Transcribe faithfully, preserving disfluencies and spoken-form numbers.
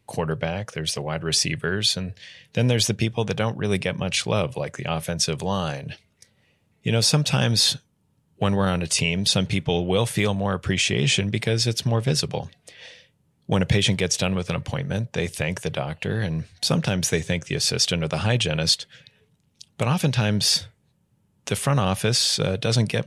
quarterback, there's the wide receivers, and then there's the people that don't really get much love, like the offensive line. You know, sometimes when we're on a team, some people will feel more appreciation because it's more visible. When a patient gets done with an appointment, they thank the doctor, and sometimes they thank the assistant or the hygienist. But oftentimes, the front office uh, doesn't get